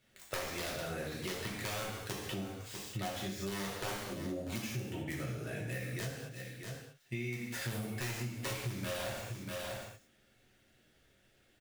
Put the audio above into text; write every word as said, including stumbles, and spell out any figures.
тази енергетика като начин за логичното добиване на енергия. И тези